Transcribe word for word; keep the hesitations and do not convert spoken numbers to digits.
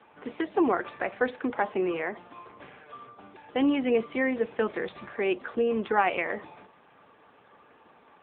The system works by first compressing the air, then using a series of filters to create clean, dry air,